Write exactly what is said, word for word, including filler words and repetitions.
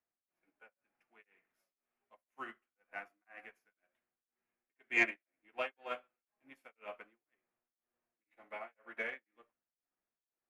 infested twigs, a fruit that has maggots in it. It could be anything. You label it, and you set it up, and you wait. You come by every day, and you look